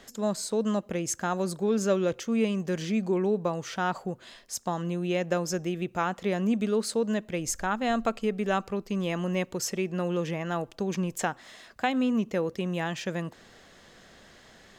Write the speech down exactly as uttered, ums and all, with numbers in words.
Sodno preiskavo zgolj zavlačuje in drži Goloba v šahu. Spomnil je, da v zadevi Patria ni bilo sodne preiskave, ampak je bila proti njemu neposredno vložena obtožnica. Kaj menite o tem Janševem?